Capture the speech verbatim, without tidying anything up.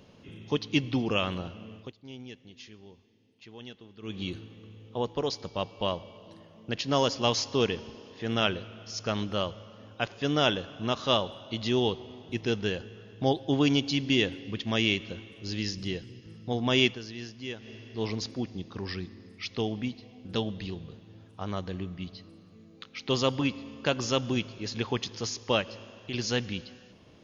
хоть и дура она, хоть в ней нет ничего, чего нету в других, а вот просто попал. Начиналась лав-стори, в финале скандал, а в финале нахал, идиот и т.д. Мол, увы, не тебе быть моей-то звезде, мол, в моей-то звезде должен спутник кружить, что убить, да убил бы, а надо любить. Что забыть, как забыть, если хочется спать или забить?